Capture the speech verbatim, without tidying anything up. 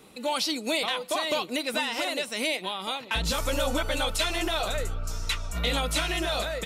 Going, she went. I fuck, fuck niggas, I had it, that's a hint. I jump in the whip and no turning up. Hey. And I'm turning up. Hey.